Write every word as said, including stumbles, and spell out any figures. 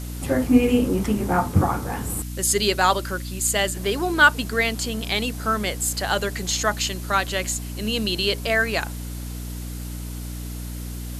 to our community and you think about progress. The City of Albuquerque says they will not be granting any permits to other construction projects in the immediate area.